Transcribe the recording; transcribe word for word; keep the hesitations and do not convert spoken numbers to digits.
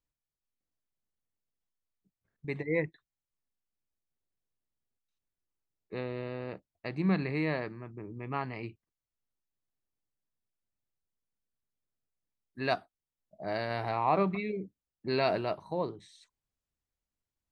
بداياته. آه قديمة اللي هي م- ب- بمعنى ايه؟ لا. آه عربي. لا لا خالص.